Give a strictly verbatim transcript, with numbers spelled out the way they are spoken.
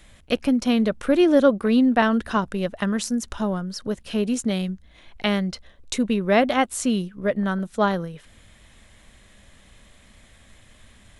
It contained a pretty little green-bound copy of Emerson's poems with Katie's name and "To be read at sea" written on the flyleaf.